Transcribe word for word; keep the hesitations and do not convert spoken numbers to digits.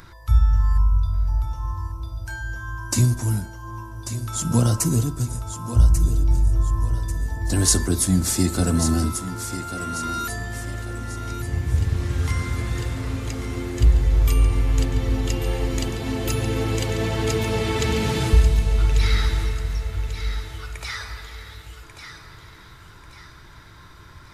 Timpul, timpul zboară atât de repede, zboară atât de repede, zboară atât de repede. Trebuie să prețuim fiecare moment, fiecare moment.